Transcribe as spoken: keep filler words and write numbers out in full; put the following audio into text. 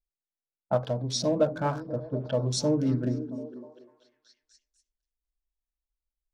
A tradução da carta foi tradução livre.